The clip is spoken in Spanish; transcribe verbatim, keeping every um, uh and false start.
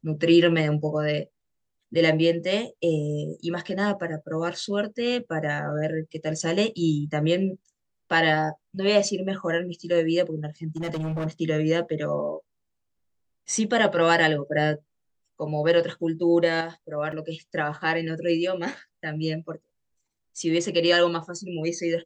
nutrirme un poco de, del ambiente eh, y más que nada para probar suerte, para ver qué tal sale y también para, no voy a decir mejorar mi estilo de vida, porque en Argentina tenía un buen estilo de vida, pero sí para probar algo, para como ver otras culturas, probar lo que es trabajar en otro idioma también, porque si hubiese querido algo más fácil me hubiese ido a